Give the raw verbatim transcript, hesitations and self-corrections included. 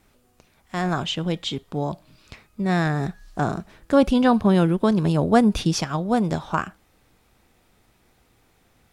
安安老师会直播。那呃，各位听众朋友，如果你们有问题想要问的话，